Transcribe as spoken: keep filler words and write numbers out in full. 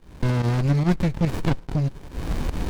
nel momento in cui sto con